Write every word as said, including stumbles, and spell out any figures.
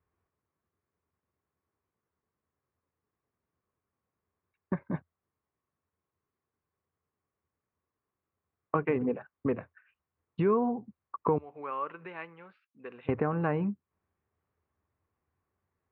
Ok, mira, mira. Yo, como jugador de años del G T A Online,